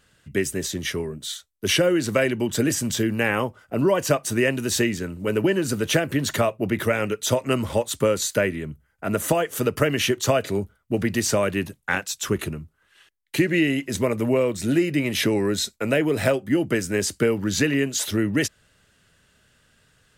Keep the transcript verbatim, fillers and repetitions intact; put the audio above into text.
Business Insurance. The show is available to listen to now and right up to the end of the season, when the winners of the Champions Cup will be crowned at Tottenham Hotspur Stadium and the fight for the Premiership title will be decided at Twickenham. Q B E is one of the world's leading insurers, and they will help your business build resilience through risk